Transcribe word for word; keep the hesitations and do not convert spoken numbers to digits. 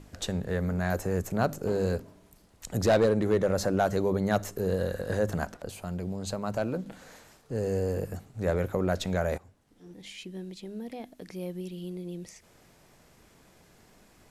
ችን የምናያት እህት ናት እግዚአብሔር እንዲሁ የደረሰላት የጎበኛት እህት ናት እሷን ደግሞ እንሰማታለን እግዚአብሔር ከሁላችን ጋር ይሁን እሺ በመጀመሪያ እግዚአብሔር ይሄንን የምስ